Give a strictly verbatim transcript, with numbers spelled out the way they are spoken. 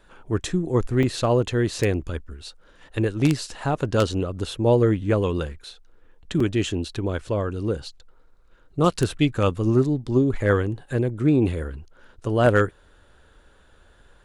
were two or three solitary sandpipers, and at least half a dozen of the smaller yellowlegs, two additions to my Florida list, not to speak of a little blue heron and a green heron, the latter